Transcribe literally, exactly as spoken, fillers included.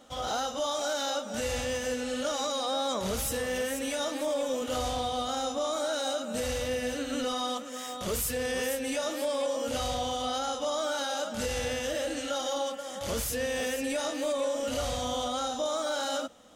ابو عبد الله حسين يا مولا ابو عبد الله حسين يا مولا ابو عبد الله حسين يا مولا